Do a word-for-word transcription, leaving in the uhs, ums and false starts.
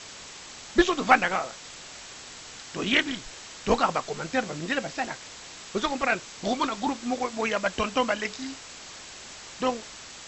biso to vanda kaka to yebi to ka ba commentaire ba mindele ba sala vous comprenez vous mona groupe moko boya ba tonton ba leki donc